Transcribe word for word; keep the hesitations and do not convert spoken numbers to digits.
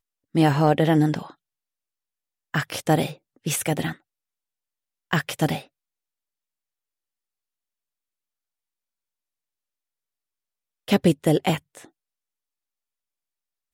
men jag hörde den ändå. Akta dig, viskade den. Akta dig. Kapitel ett.